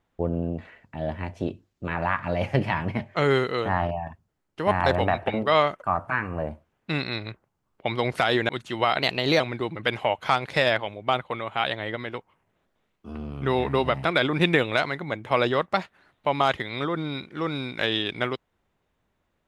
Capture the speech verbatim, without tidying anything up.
คุณเออฮาชิมาระอะไรสักอย่างเนี่ยเออเออใช่อะจะใช่ว่าไปผมเป็นแบบเป็นผมก็ก่อตั้งเลยอืมอืมผมสงสัยอยู่นะอุจิวะเนี่ยในเรื่องมันดูเหมือนเป็นหอข้างแคของหมู่บ้านโคโนฮะยังไงก็ไม่รู้อืมดูใช่ดูแบใช่บตั้งแต่รุ่นที่หนึ่งแล้วมันก็เหมือนทรยศปะพอมาถึงรุ่นรุ่นไอ้นารุ